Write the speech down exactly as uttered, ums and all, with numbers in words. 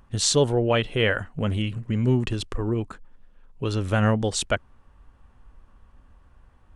His silver-white hair, when he removed his peruke, was a venerable spectre.